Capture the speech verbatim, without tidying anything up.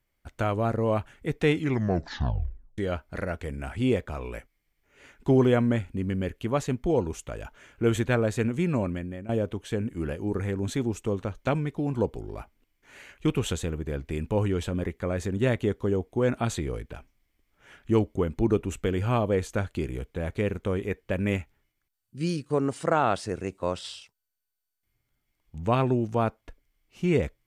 varoa, ettei ilmauksia rakenna hiekalle. Kuulijamme, nimimerkki Vasen puolustaja, löysi tällaisen vinoon menneen ajatuksen Yle Urheilun sivustolta tammikuun lopulla. Jutussa selviteltiin pohjoisamerikkalaisen jääkiekkojoukkueen asioita. Joukkueen pudotuspelihaaveista kirjoittaja kertoi, että ne viikon fraasirikos valuvat hiekkaan.